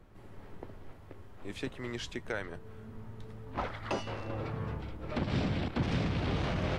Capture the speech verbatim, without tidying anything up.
И всякими ништяками.